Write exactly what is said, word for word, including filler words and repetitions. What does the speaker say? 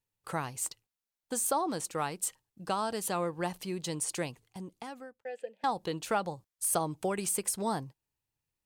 Christ. The psalmist writes, God is our refuge and strength, an ever-present help in trouble. Psalm forty-six one.